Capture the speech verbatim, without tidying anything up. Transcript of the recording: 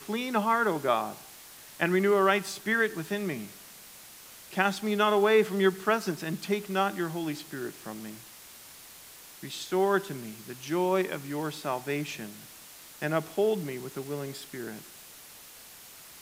clean heart, O God, and renew a right spirit within me. Cast me not away from your presence, and take not your Holy Spirit from me. Restore to me the joy of your salvation, and uphold me with a willing spirit.